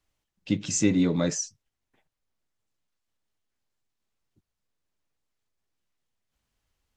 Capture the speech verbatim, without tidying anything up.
que, que seriam, mas